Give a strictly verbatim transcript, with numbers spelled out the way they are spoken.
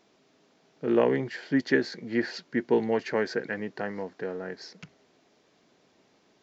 allowing switches gives people more choice at any time of their lives